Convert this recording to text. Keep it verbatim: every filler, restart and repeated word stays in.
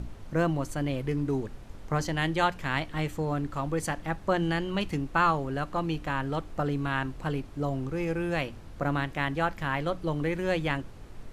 เริ่มหมดเสน่ห์ดึงดูดเพราะฉะนั้นยอดขาย iPhone ของบริษัท Apple นั้นไม่ถึงเป้าแล้วก็มีการลดปริมาณผลิตลงเรื่อยๆประมาณการยอดขายลดลงเรื่อยๆอย่าง